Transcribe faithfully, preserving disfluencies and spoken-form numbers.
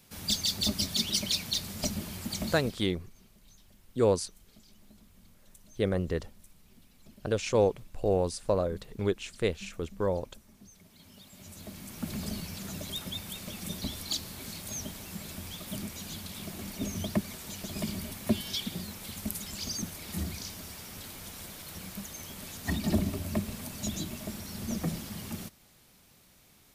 Thank you. Yours. He amended, and a short pause followed, in which fish was brought.